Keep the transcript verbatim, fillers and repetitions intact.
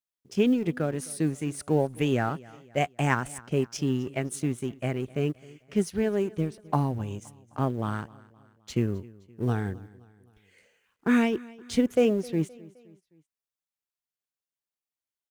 Continue to go to Susie School via the Ask K T and Susie Anything, because really there's always a lot to learn. All right, two things. Re-